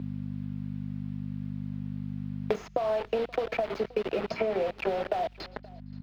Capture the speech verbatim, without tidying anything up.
The spy infiltrated the interior through a vent.